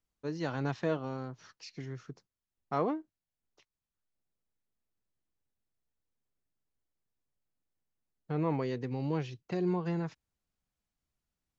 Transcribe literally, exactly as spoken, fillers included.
Vas-y, y a rien à faire. euh, pff, Qu'est-ce que je vais foutre? Ah ouais? Ah non, moi, il y a des moments, j'ai tellement rien à faire.